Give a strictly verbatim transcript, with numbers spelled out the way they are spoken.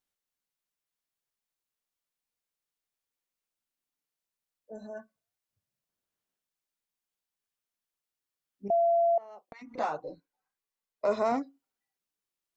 Aham. Tá pra entrada. Aham.